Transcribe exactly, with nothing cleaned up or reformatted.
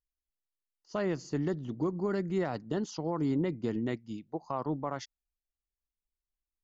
Tayeḍ tella-d deg wayyur-agi iɛeddan sɣur yennaggalen-agi Buxarub Racid.